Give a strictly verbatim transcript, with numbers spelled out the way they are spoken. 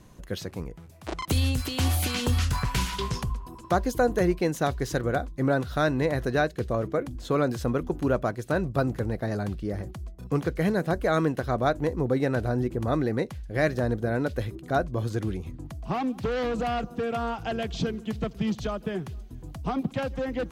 कर सकेंगे। पाकिस्तान तहरीक इंसाफ के सरबरा इमरान खान ने एहतजाज के तौर पर सोलह दिसंबर को पूरा पाकिस्तान बंद करने का ऐलान किया है। उनका कहना था कि आम इंतखाबात में मुबैना धांधली के मामले में गैर जानिबदाराना तहकीकात बहुत जरूरी हैं। हम दो हज़ार तेरह इलेक्शन की तफ्तीश चाहते हैं। हम कहते हैं कि